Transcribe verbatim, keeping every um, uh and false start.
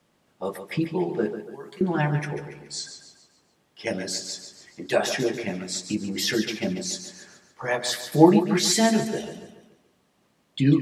of people that work in laboratories, chemists, industrial chemists, even research chemists, perhaps forty percent of them do